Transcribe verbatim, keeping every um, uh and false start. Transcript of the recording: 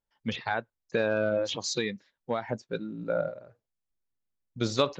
مش حياة آه، شخصين. واحد في ال... بالظبط.